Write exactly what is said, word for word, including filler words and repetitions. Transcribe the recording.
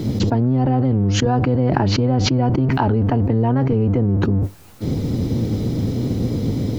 Espainiarraren museoak ere hasiera-hasieratik argitalpen lanak egiten ditu.